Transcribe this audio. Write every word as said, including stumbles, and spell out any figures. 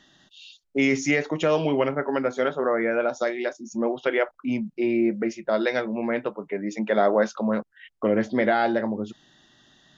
Y sí he escuchado muy buenas recomendaciones sobre Bahía de las Águilas y sí me gustaría y, y visitarla en algún momento porque dicen que el agua es como color esmeralda, como que